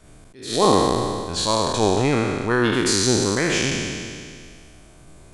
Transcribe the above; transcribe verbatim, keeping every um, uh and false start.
His father told him where to get his information.